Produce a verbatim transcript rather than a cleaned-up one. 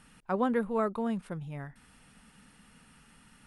I wonder who are going from here.